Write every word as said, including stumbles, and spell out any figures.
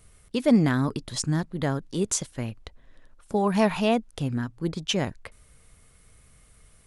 Even now, it was not without its effect, for her head came up with a jerk.